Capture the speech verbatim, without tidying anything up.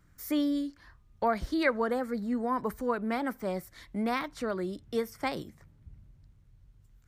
see or hear whatever you want before it manifests naturally is faith.